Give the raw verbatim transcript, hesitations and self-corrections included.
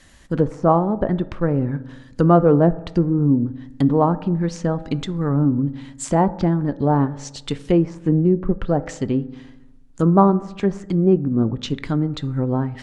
With a sob and a prayer, the mother left the room, and locking herself into her own, sat down at last to face the new perplexity, the monstrous enigma which had come into her life.